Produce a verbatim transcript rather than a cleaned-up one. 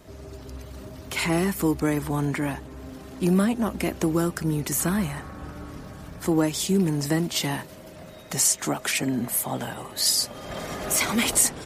Careful, brave wanderer. You might not get the welcome you desire. For where humans venture, destruction follows. Damn it!